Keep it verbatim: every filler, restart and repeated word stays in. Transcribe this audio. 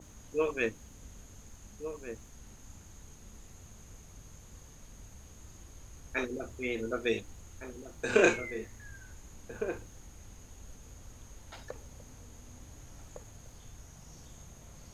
Vou ver. Vou ver. Ai, nada a ver, nada a ver. Ai, nada a ver.